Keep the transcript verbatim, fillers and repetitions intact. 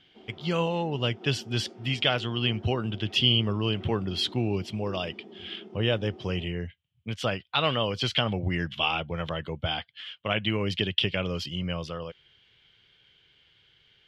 like, yo, like this, this, these guys are really important to the team or really important to the school. It's more like, oh yeah, they played here. And it's like, I don't know. It's just kind of a weird vibe whenever I go back, but I do always get a kick out of those emails that are like,